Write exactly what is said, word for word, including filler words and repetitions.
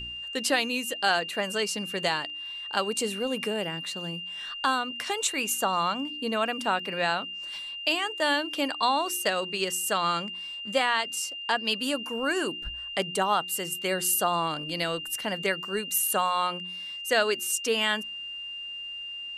The Chinese uh, translation for that, uh, which is really good, actually. Um, country song, you know what I'm talking about. Anthem can also be a song that uh, maybe a group adopts as their song. You know, it's kind of their group's song, so it stands.